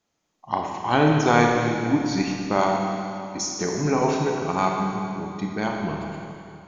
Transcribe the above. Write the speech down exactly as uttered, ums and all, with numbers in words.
Auf allen Seiten gut sichtbar ist der umlaufende Graben und die Bergmauer.